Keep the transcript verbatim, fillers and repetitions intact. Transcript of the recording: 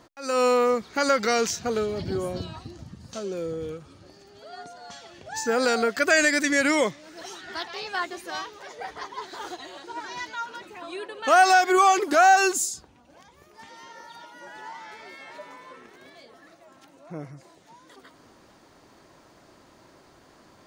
Hello, hello girls, hello everyone. Hello. Hello, hello. Kata hineको तिमीहरु? कतैबाट छ? Hello everyone, girls.